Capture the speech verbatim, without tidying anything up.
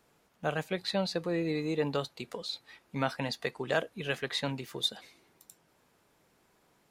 La reflexión se puede dividir en dos tipos: imagen especular y reflexión difusa.